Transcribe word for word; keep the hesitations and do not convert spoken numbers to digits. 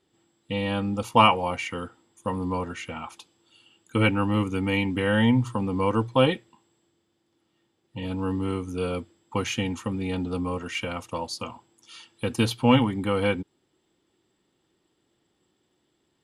and the flat washer from the motor shaft. Go ahead and remove the main bearing from the motor plate and remove the bushing from the end of the motor shaft also. At this point, we can go ahead and